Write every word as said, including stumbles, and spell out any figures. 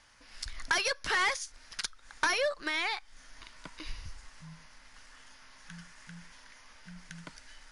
Are you pressed? Are you mad?